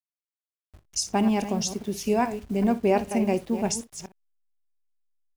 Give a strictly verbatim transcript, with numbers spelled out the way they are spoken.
Espainiar konstituzioak denok behartzen gaitu gaztetzera.